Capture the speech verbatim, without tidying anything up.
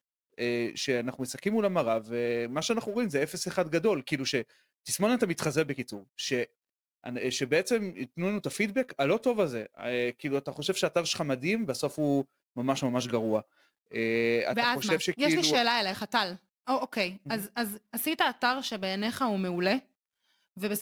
שאנחנו משחקים מול המראה, ומה שאנחנו רואים זה אפס אחד גדול, כאילו שתסמונת המתחזה בקיצור, ש... שבעצם יתנו לנו את הפידבק הלא טוב הזה, כאילו אתה חושב שהאתר שלך מדהים, בסוף הוא ממש ממש גרוע. ואז מה? שכאילו... יש לי שאלה אליך, טל. או, אוקיי, אז, אז עשית אתר שבעיניך הוא מעולה, ובסופו